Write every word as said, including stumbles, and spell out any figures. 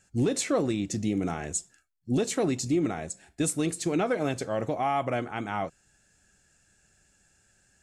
literally to demonize, literally to demonize. This links to another Atlantic article. Ah, but I'm, I'm out.